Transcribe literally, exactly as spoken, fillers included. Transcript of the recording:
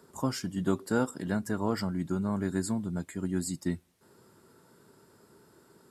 Proche du docteur et l'interroge en lui donnant les raisons de ma curiosité.